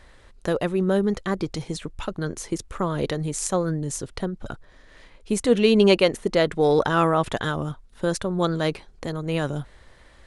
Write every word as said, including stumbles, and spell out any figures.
Though every moment added to his repugnance, his pride, and his sullenness of temper, he stood leaning against the dead wall hour after hour, first on one leg, then on the other.